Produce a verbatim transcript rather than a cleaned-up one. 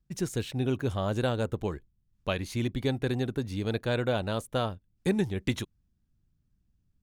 ച്ച സെഷനുകൾക്ക് ഹാജരാകാത്തപ്പോൾ പരിശീലിപ്പിക്കാൻ തിരഞ്ഞെടുത്ത ജീവനക്കാരുടെ അനാസ്ഥ എന്നെ ഞെട്ടിച്ചു.